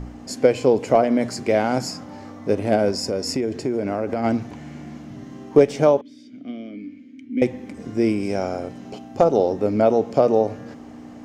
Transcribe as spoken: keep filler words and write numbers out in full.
special trimix gas that has uh, C O two and argon, which helps um, make the uh, puddle, the metal puddle,